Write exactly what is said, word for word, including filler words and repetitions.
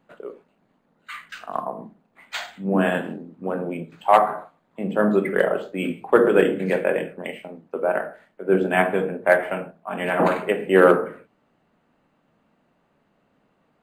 Um, when, when we talk in terms of triage, the quicker that you can get that information, the better. If there's an active infection on your network, if you're